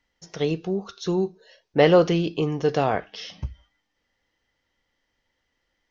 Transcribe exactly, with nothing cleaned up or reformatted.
Drehbuch zu "Melody in the Dark".